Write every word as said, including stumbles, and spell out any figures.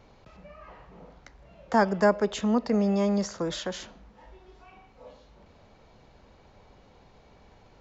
тогда почему ты меня не слышишь